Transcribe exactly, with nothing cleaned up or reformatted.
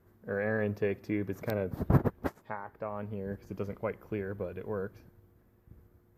or air intake tube. It's kind of hacked on here because it doesn't quite clear, but it works.